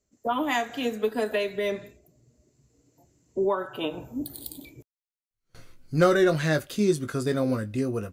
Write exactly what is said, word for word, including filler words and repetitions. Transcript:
don't have kids because they've been working. No, they don't have kids because they don't want to deal with a